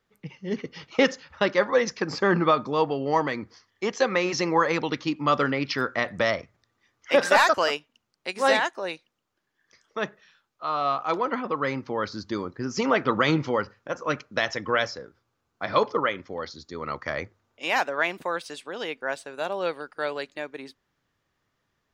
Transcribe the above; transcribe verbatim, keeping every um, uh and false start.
It's like everybody's concerned about global warming. It's amazing we're able to keep Mother Nature at bay. Exactly. Exactly. Like, like uh, I wonder how the rainforest is doing, because it seemed like the rainforest, that's like, that's aggressive. I hope the rainforest is doing okay. Yeah, the rainforest is really aggressive. That'll overgrow like nobody's